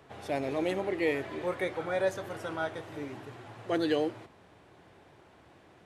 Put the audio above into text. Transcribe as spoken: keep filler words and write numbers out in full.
O sea, no es lo mismo porque... ¿Por qué? ¿Cómo era esa Fuerza Armada que viviste? Bueno, yo